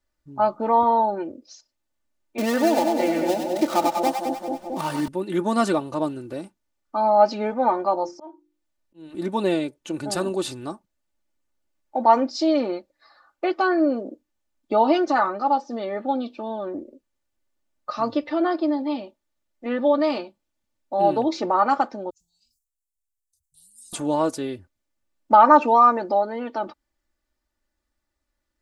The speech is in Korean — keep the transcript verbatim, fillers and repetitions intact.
아, 음. 그럼, 일본 어때, 일본? 혹시 가봤어? 아, 일본? 일본 아직 안 가봤는데. 아, 아직 일본 안 가봤어? 음, 일본에 좀 괜찮은 응. 곳이 있나? 어, 많지. 일단, 여행 잘 안 가봤으면 일본이 좀 음. 가기 편하기는 해. 일본에, 어, 너 음, 혹시 만화 같은 거, 좋아하지. 만화 좋아하면 너는 일단